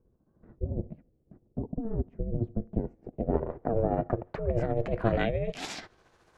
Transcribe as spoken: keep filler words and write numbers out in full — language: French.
Comme tous les invités qu'on a vus,